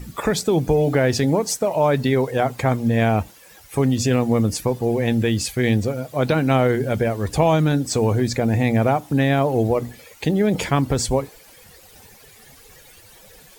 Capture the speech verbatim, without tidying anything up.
crystal ball gazing, what's the ideal outcome now for New Zealand women's football and these ferns? I don't know about retirements or who's going to hang it up now or what. Can you encompass what?